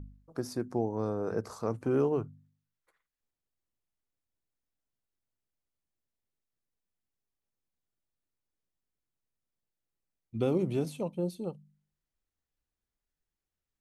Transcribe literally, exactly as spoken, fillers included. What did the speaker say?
mais c'est pour euh, être un peu heureux. Ben oui, bien sûr, bien sûr.